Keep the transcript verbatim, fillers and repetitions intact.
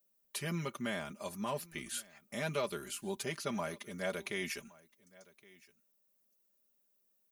Tim McMahon of Mouthpiece and others will take the mic in that occasion.